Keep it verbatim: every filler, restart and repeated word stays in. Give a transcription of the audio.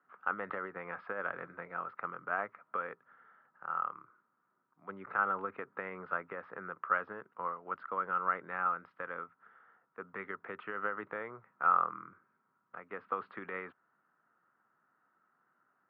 I meant everything I said. I didn't think I was coming back, but um, when you kind of look at things, I guess, in the present or what's going on right now instead of the bigger picture of everything, um, I guess those two days